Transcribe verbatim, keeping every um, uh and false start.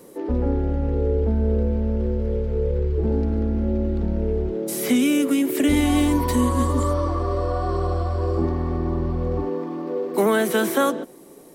Sigo em frente com essa saudade.